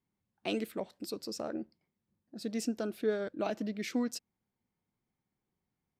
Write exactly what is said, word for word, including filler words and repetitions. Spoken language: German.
eingeflochten sozusagen. Also die sind dann für Leute, die geschult sind.